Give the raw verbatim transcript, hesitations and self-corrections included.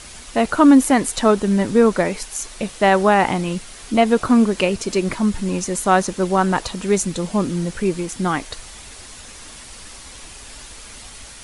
Their common sense told them that real ghosts, if there were any, never congregated in companies the size of the one that had risen to haunt them the previous night.